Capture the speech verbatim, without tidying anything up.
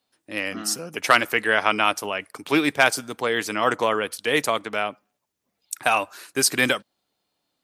And mm. so they're trying to figure out how not to like completely pass it to the players. An article I read today talked about how this could end up